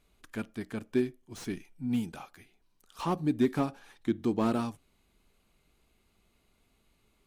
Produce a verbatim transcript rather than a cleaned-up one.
کرتے کرتے اسے نیند آ گئی۔ خواب میں دیکھا کہ دوبارہ